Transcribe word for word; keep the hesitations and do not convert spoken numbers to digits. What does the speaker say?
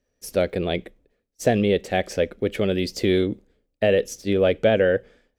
stuck and like send me a text like, which one of these two edits do you like better?